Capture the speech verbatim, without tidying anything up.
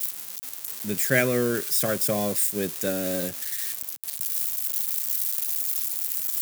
the trailer starts off with uh,